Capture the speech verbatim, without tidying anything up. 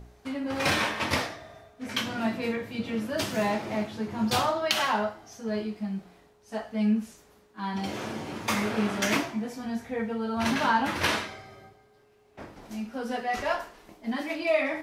In the middle, this is one of my favorite features. This rack actually comes all the way out so that you can set things on it very easily. This one is curved a little on the bottom. And you close that back up, and under here